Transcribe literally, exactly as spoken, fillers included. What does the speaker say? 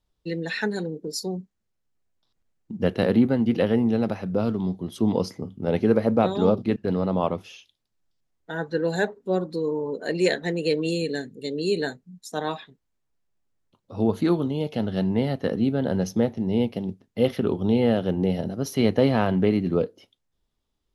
اللي ملحنها لأم كلثوم. ده تقريبا دي الاغاني اللي انا بحبها لأم كلثوم اصلا، ده انا كده بحب عبد اه، الوهاب جدا وانا ما اعرفش. عبد الوهاب برضو ليه أغاني جميلة جميلة بصراحة. هو في اغنيه كان غناها تقريبا، انا سمعت ان هي كانت اخر اغنيه غناها انا، بس هي تايهه عن بالي دلوقتي.